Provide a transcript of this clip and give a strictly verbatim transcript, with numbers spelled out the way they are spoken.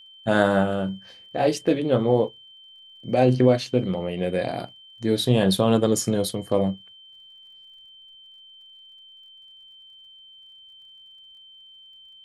Ha. Ya işte bilmiyorum o belki başlarım ama yine de ya. Diyorsun yani sonradan ısınıyorsun falan.